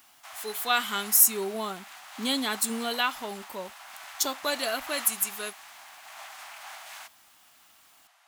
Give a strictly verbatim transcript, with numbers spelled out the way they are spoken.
Fofoa ham si wòwɔa nye nyadziŋlɔla xɔ ŋkɔ tsɔ kpe ɖe eƒe didi…